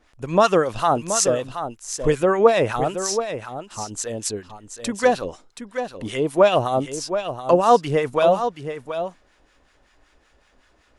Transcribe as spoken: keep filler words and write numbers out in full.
The mother of Hans mother said, of Hans said, "Whither away, Hans?" Whither away, Hans? Hans answered, Hans answered, "To Gretel." To Gretel. "Behave well, Hans." Behave well, Hans. "Oh, I'll behave well." Oh, I'll behave well.